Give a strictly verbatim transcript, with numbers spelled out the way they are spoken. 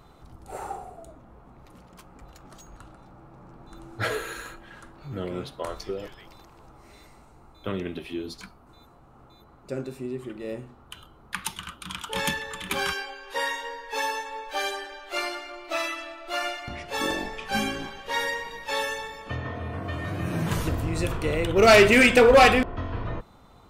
No okay. response to that. Don't even defuse. Don't defuse if you're gay. Defuse if gay? What do I do, Ethan? What do I do?